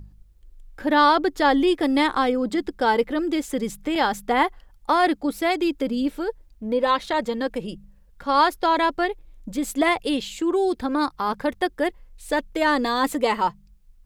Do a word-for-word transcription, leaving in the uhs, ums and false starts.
खराब चाल्ली कन्नै आयोजत कार्यक्रम दे सरिस्ते आस्तै हर कुसै दी तरीफ निराशाजनक ही, खास तौरा पर जिसलै एह् शुरू थमां आखर तक्कर सत्यानास गै हा।